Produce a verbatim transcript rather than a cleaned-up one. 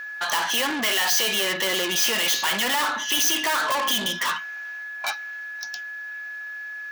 Adaptación de la serie de televisión española Física o Química.